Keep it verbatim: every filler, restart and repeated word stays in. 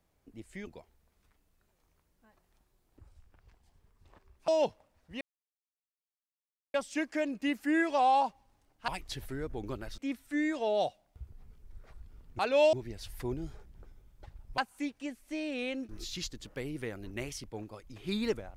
Det fyrer. Åh! Vi har cyklen, de fyrer! Nej, til førerbunkeren, altså. De fyrer! Hallo? Nu har vi altså fundet den sidste tilbageværende nazibunker i hele verden.